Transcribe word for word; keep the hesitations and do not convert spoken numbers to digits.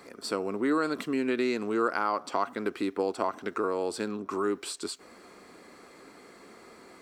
So when we were in the community and we were out talking to people, talking to girls in groups, just